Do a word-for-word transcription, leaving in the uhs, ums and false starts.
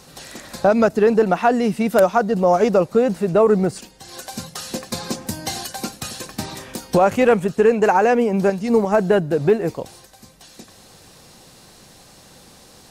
أما الترند المحلي، فيفا يحدد مواعيد القيد في الدوري المصري. وأخيرا في الترند العالمي، انفانتينو مهدد بالإيقاف.